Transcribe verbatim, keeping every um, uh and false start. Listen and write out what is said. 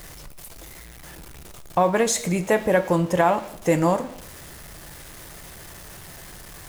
Obra escrita per a contralt, tenor.